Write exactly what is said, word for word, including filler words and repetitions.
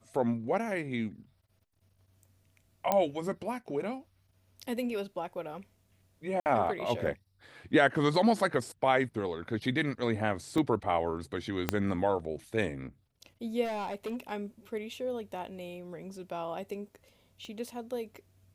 from what I... Oh, was it Black Widow? I think it was Black Widow. Yeah, okay. Sure. Yeah, because it's almost like a spy thriller, because she didn't really have superpowers, but she was in the Marvel thing. Yeah, I think, I'm pretty sure, like, that name rings a bell. I think she just had, like,